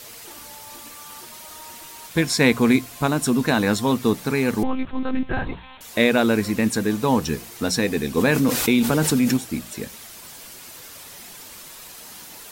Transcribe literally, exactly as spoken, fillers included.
Per secoli, Palazzo Ducale ha svolto tre ruoli fondamentali. Era la residenza del Doge, la sede del governo e il palazzo di giustizia.